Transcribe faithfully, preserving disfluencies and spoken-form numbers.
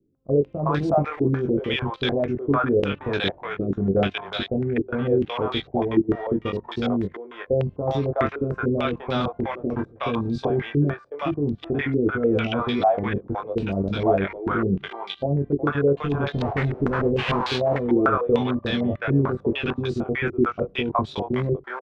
Alexander Miro Technici Manager rekao je da su nađeni veliki, da nije doneli kovid u ovoj trku iz Europske unije. On kaže da se svaki na kontaktu skala sa svojim interesima i tim premijer želi najbolje odnose sa zemalja u Europskoj uniji. On je također rekao da su na kontaktu razgovarali o temi da Republika Srbije za tim apsolutno stabilnost